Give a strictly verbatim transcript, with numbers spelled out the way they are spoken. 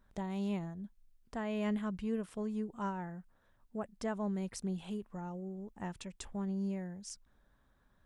Diane, Diane, how beautiful you are. What devil makes me hate Raoul after twenty years?